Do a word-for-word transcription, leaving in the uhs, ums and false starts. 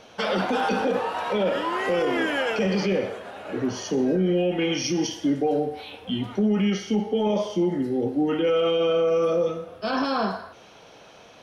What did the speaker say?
é, é, quer dizer, eu sou um homem justo e bom e por isso posso me orgulhar. Aham.